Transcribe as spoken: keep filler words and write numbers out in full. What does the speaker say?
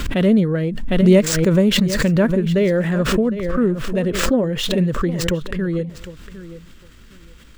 At any rate, At the excavations rate, conducted excavations there have afforded proof that it flourished in the prehistoric period.